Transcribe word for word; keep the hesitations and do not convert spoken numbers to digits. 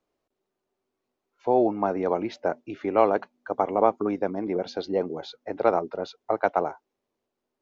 Fou un medievalista i filòleg que parlava fluidament diverses llengües, entre d'altres el català.